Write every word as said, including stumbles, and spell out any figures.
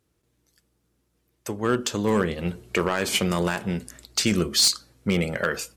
The word Tellurian derives from the Latin "tellus", meaning earth.